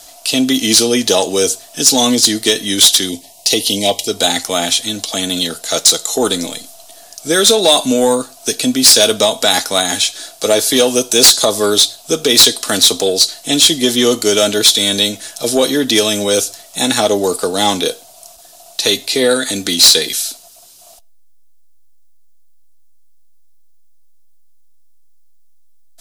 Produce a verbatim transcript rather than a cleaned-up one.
can be easily dealt with as long as you get used to taking up the backlash and planning your cuts accordingly. There's a lot more that can be said about backlash, but I feel that this covers the basic principles and should give you a good understanding of what you're dealing with and how to work around it. Take care and be safe.